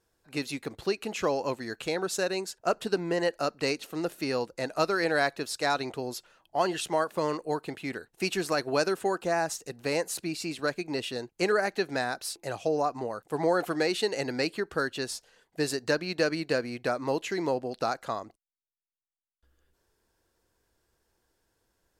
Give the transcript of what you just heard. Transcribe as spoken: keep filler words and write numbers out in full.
gives you complete control over your camera settings, up-to-the-minute updates from the field, and other interactive scouting tools on your smartphone or computer. Features like weather forecast, advanced species recognition, interactive maps, and a whole lot more. For more information and to make your purchase, visit w w w dot moultrie mobile dot com.